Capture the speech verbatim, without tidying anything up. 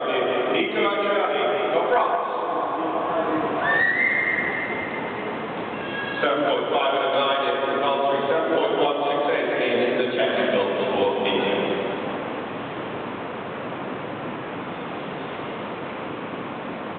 Nita Macinati, no props. seven point five and a nine in the compulsory, seven point one six eight in the technical sport meeting.